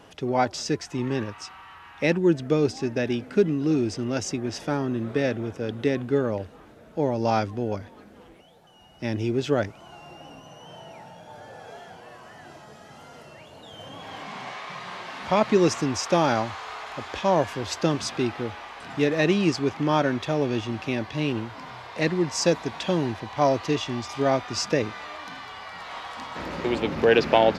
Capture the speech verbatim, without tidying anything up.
to watch sixty minutes. Edwards boasted that he couldn't lose unless he was found in bed with a dead girl or a live boy. And he was right. Populist in style, a powerful stump speaker, yet at ease with modern television campaigning, Edwards set the tone for politicians throughout the state. He was the greatest politician